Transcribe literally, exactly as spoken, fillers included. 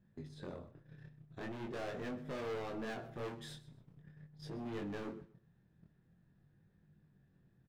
So I need uh, info on that, folks. Send me a note.